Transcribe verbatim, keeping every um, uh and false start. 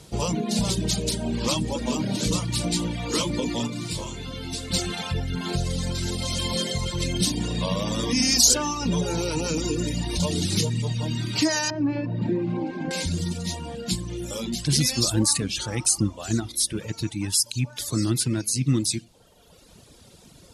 Peace on earth, can it be? Das ist wohl eines der schrägsten Weihnachtsduette, die es gibt, von neunzehnhundertsiebenundsiebzig.